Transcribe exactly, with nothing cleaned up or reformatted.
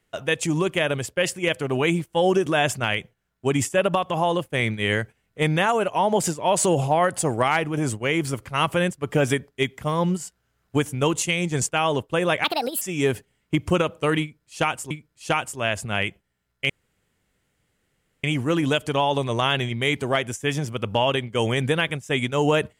that you look at him, especially after the way he folded last night, what he said about the Hall of Fame there, and now it almost is also hard to ride with his waves of confidence because it it comes with no change in style of play. Like, I could at least see if he put up thirty shots shots last night and, and he really left it all on the line and he made the right decisions, but the ball didn't go in. Then I can say, you know what?